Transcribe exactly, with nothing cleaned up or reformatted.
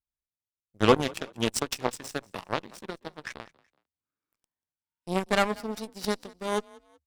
Bylo něco, něco, čeho jsi se bála, když jsi do toho šla? Já teda musím říct, že to bylo